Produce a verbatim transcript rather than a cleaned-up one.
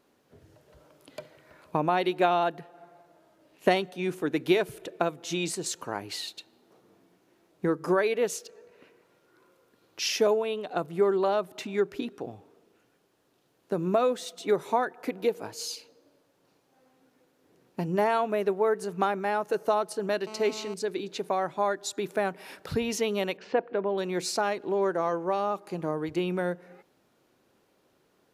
Almighty God, thank you for the gift of Jesus Christ, your greatest showing of your love to your people, the most your heart could give us. And now may the words of my mouth, the thoughts and meditations of each of our hearts be found pleasing and acceptable in your sight, Lord, our rock and our Redeemer.